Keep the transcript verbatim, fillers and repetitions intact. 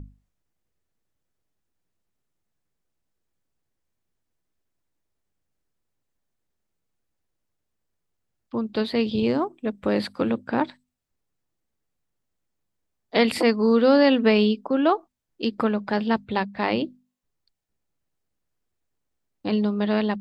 Punto seguido, le puedes colocar el seguro del vehículo y colocas la placa ahí, el número de la